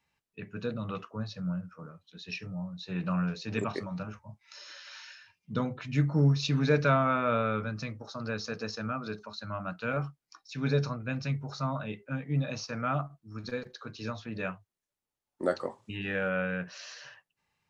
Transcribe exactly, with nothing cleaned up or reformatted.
Et peut-être dans d'autres coins, c'est moins. Voilà, ça c'est chez moi. C'est dans le, c'est départemental, okay. je crois. Donc, du coup, si vous êtes à vingt-cinq pour cent de cette S M A, vous êtes forcément amateur. Si vous êtes entre vingt-cinq pour cent et une S M A, vous êtes cotisant solidaire. D'accord. Et, euh,